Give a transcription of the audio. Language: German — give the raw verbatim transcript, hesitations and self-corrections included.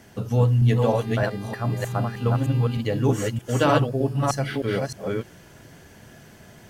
wurden jedoch bei den Kampfhandlungen nur in der Luft oder Boden zerstört.